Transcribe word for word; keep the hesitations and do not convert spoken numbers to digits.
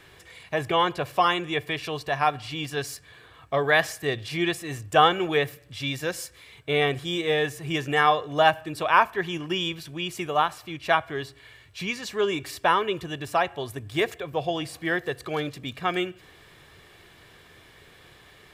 has gone to find the officials to have Jesus arrested. Judas is done with Jesus, and he is he is now left. And so after he leaves, we see the last few chapters, Jesus really expounding to the disciples the gift of the Holy Spirit that's going to be coming.